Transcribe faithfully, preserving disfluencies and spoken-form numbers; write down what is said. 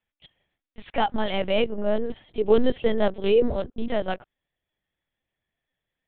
Es gab mal Erwägungen, die Bundesländer Bremen und Niedersachsen